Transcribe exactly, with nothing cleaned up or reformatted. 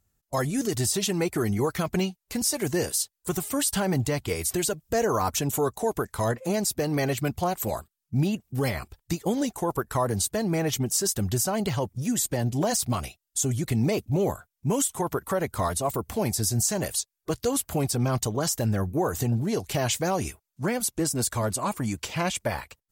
Are you the decision maker in your company? Consider this. For the first time in decades, there's a better option for a corporate card and spend management platform. Meet Ramp, the only corporate card and spend management system designed to help you spend less money so you can make more. Most corporate credit cards offer points as incentives, but those points amount to less than their worth in real cash value. Ramp's business cards offer you cash back,